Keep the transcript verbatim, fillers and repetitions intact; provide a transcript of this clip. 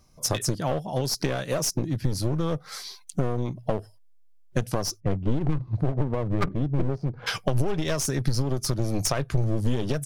Es hat sich auch aus der ersten Episode ähm, auch etwas ergeben, worüber wir reden müssen. Obwohl die erste Episode zu diesem Zeitpunkt, wo wir jetzt